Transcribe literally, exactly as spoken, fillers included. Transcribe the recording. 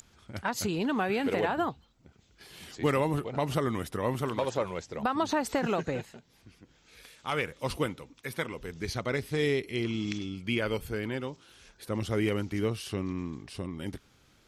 Ah, sí, no me había enterado. Bueno, sí, bueno, sí, vamos, bueno vamos a lo nuestro. Vamos a lo vamos nuestro. A lo nuestro. Vamos a Esther López. A ver, os cuento. Esther López desaparece el día doce de enero. Estamos a día veintidós. Son, son entre